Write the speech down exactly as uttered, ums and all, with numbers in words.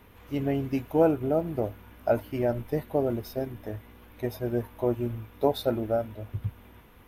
y me indicó al blondo, al gigantesco adolescente, que se descoyuntó saludando.